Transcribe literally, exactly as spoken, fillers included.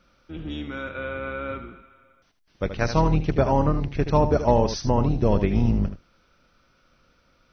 و کسانی که به آنان کتاب آسمانی داده ایم